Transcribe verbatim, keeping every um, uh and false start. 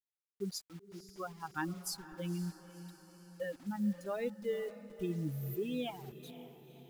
Kunst und Kultur heranzubringen. Äh, man sollte den Wert